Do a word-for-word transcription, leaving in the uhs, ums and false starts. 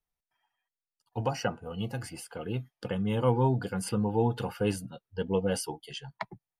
Oba šampioni tak získali premiérovou grandslamovou trofej z deblové soutěže.